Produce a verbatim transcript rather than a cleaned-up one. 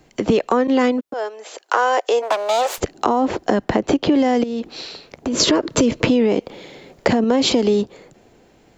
The online firms are in the midst of a particularly disruptive period commercially.